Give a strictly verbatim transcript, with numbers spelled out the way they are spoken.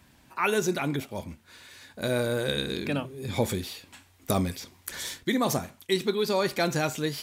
Alle sind angesprochen. Äh, genau. Hoffe ich damit. Wie dem auch sei, ich begrüße euch ganz herzlich